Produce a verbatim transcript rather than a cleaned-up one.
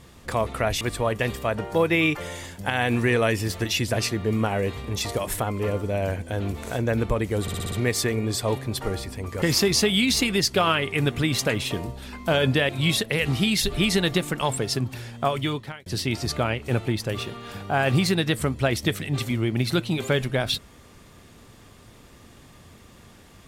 car crash to identify the body, and realises that she's actually been married and she's got a family over there, and, and then the body goes missing and this whole conspiracy thing goes. Okay, so so you see this guy in the police station, and uh, you and he's he's in a different office, and oh, your character sees this guy in a police station, and he's in a different place, different interview room, and he's looking at photographs